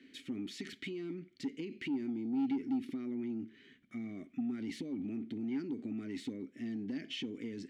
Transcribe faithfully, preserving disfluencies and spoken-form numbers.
from six p m to eight p m immediately following uh, Marisol, Montuneando con Marisol, and that show airs